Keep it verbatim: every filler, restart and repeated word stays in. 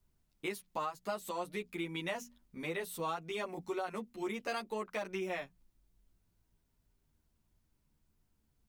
ਇਸ ਪਾਸਤਾ ਸਾਸ ਦੀ ਕ੍ਰੀਮੀਨੈੱਸ ਮੇਰੇ ਸੁਆਦ ਦੀਆਂ ਮੁਕੁਲਾਂ ਨੂੰ ਪੂਰੀ ਤਰ੍ਹਾਂ ਕੋਟ ਕਰਦੀ ਹੈ।